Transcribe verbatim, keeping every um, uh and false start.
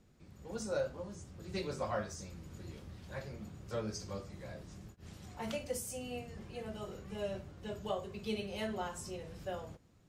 What was the what was what do you think was the hardest scene for you? And I can throw this to both of you guys. I think the scene, you know, the the, the well, the beginning and last scene in the film